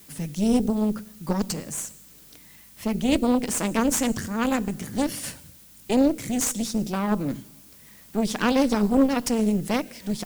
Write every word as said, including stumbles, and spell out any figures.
Vergebung Gottes. Vergebung ist ein ganz zentraler Begriff im christlichen Glauben. Durch alle Jahrhunderte hinweg, durch